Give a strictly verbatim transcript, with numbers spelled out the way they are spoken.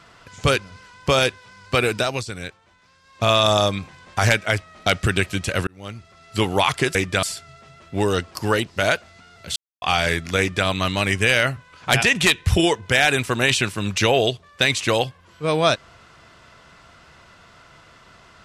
but but but uh, that wasn't it. Um, I had I, I predicted to everyone the Rockets were a great bet. I laid down my money there. Yeah. I did get poor bad information from Joel. Thanks, Joel. Well, what?